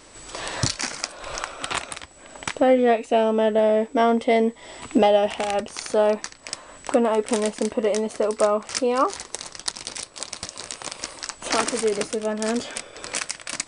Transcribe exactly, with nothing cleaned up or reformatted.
Doliaxel Meadow, Mountain Meadow Herbs. So I'm going to open this and put it in this little bowl here. It's hard to do this with one hand.